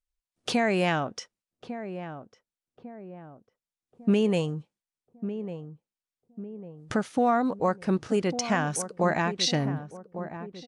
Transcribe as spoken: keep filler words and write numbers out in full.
Carry out. Carry out. Carry out. Meaning. Meaning. Meaning. Perform or complete a task or action.